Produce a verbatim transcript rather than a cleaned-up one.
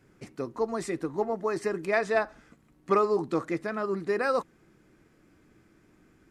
Esto, ¿cómo es esto? ¿Cómo puede ser que haya productos que están adulterados?